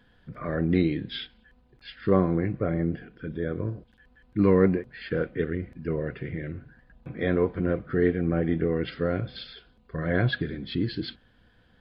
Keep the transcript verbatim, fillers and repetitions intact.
our needs. Strongly bind the devil. Lord, shut every door to him and open up great and mighty doors for us. For I ask it in Jesus' name.